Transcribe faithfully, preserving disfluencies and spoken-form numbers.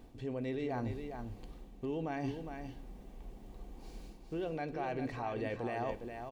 พิมพ์วันนี้หรือยังรู้ไหมรู้ไหมเรื่องนั้นกลายเป็นข่าวใหญ่ไปแล้ว